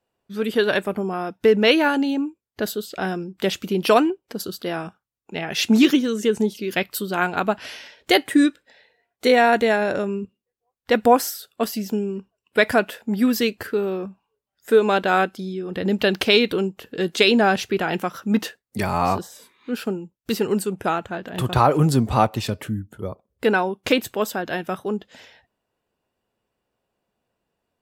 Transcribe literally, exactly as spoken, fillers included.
würde ich jetzt einfach nochmal Bill Mayer nehmen. Das ist, ähm, der spielt den John. Das ist der, naja, schmierig ist es jetzt nicht direkt zu sagen, aber der Typ, der, der, ähm, der Boss aus diesem Record Music äh, Firma da, die, und er nimmt dann Kate und äh, Jaina später einfach mit. Ja. Das ist schon ein bisschen unsympath halt einfach. Total unsympathischer Typ, ja. Genau, Kates Boss halt einfach. Und